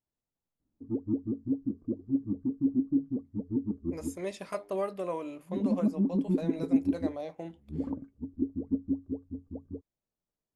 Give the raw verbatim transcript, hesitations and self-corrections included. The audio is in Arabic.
بس ماشي، حتى برضه لو الفندق هيظبطه فاهم، لازم تراجع معاهم.